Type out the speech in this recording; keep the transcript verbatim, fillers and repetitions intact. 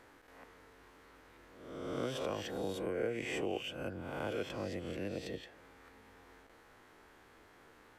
Most articles were very short and advertising was limited.